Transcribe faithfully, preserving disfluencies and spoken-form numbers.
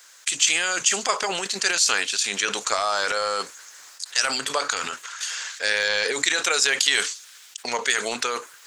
que tinha, tinha um papel muito interessante, assim, de educar, era, era muito bacana. É, eu queria trazer aqui uma pergunta